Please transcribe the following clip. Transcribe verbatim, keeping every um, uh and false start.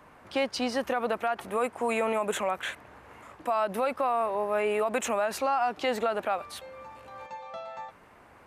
Kećiza treba da prati dvojku i on je obično lakše. Pa dvojka ovaj, obično vesla, a Keć gleda pravac.